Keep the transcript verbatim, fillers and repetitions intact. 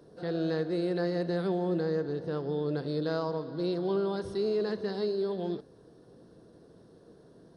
كالذين يدعون يبتغون إلى ربهم الوسيلة أيهم